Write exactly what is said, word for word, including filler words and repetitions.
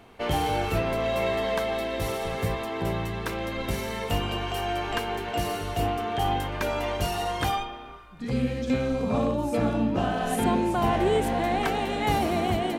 Did you hold somebody, somebody's hand?